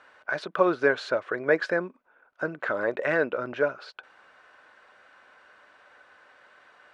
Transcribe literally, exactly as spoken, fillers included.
I suppose their suffering makes them unkind and unjust.